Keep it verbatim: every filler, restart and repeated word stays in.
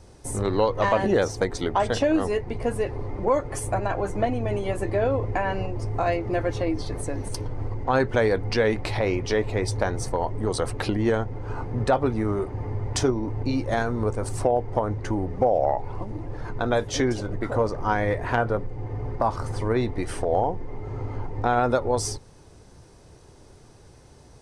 I chose it because it works, and that was many, many years ago, and I've never changed it since. I play a J K. J K stands for Joseph Clear. W two E M with a four point two bore. And I choose it because I had a Bach three before. Uh, that was